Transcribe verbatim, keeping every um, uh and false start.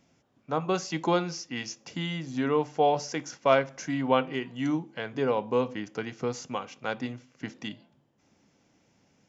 Number sequence is T zero four six five three one eight U and date of birth is thirty first March nineteen fifty.